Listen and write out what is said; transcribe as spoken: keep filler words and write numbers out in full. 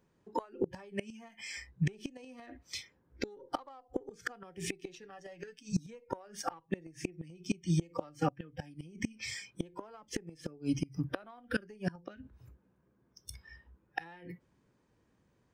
Call उठाई नहीं है, देखी नहीं है, तो अब आपको उसका नोटिफिकेशन आ जाएगा कि ये कॉल्स आपने रिसीव नहीं की थी, ये कॉल्स आपने उठाई नहीं थी, ये कॉल आपसे मिस हो गई थी। तो टर्न ऑन कर दें यहाँ पर एंड